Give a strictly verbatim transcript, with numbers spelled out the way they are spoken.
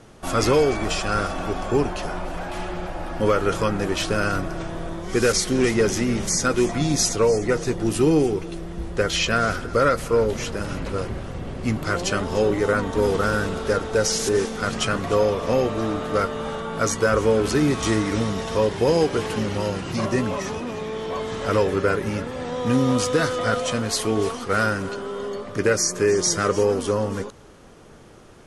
فضای شهر رو پر کرد. مورخان نوشتند به دستور یزید صد و بیست رایت بزرگ در شهر برافراشتند و این پرچم‌های رنگارنگ در دست پرچمدارها بود و از دروازه جیرون تا باب تومان دیده می‌شد. علاوه بر این نوزده پرچم سرخ رنگ به دست سربازان